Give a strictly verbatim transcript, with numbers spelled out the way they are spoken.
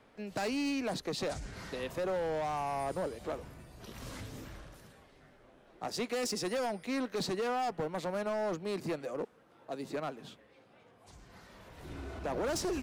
y las que sean, de cero a nueve, claro. Así que si se lleva un kill, que se lleva pues más o menos mil cien de oro adicionales. ¿Te acuerdas el